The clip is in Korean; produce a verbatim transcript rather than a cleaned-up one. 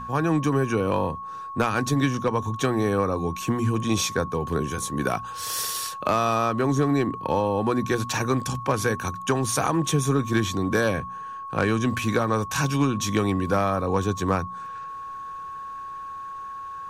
환영 좀 해줘요. 나 안 챙겨줄까봐 걱정이에요라고 김효진 씨가 또 보내주셨습니다. 아, 명수 형님, 어, 어머니께서 작은 텃밭에 각종 쌈 채소를 기르시는데 아, 요즘 비가 안 와서 타 죽을 지경입니다라고 하셨지만